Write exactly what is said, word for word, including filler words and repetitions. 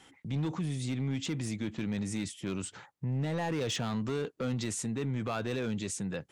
bin dokuz yüz yirmi üçe bizi götürmenizi istiyoruz. Neler yaşandı öncesinde, mübadele öncesinde?